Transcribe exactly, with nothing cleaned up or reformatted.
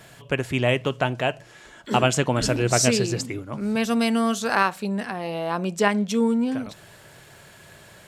perfiladet tot tancat abans de començar les vacances sí, d'estiu, no? Més o menys a, fin, eh, a mitjan juny. Claro.